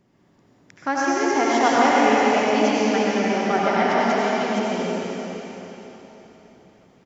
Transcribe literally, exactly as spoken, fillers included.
Consumers have shot their views against this mindset about the unfortunate incident.